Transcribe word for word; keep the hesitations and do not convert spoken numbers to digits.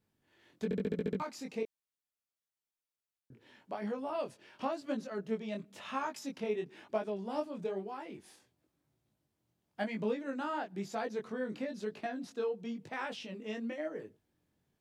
to be intoxicated by her love. Husbands are to be intoxicated by the love of their wife. I mean, believe it or not, besides a career and kids, there can still be passion in marriage.